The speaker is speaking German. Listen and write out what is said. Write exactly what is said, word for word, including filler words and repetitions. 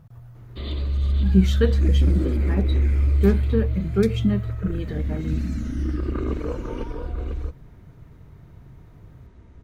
Die Schrittgeschwindigkeit dürfte im Durchschnitt niedriger liegen.